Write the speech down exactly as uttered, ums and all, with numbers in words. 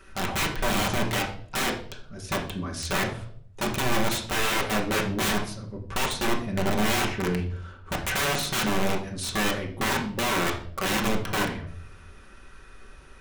Pathetic act, I said to myself, thinking of the style I read once of a person in a menagerie who turned suddenly and saw a great bird gliding toward him.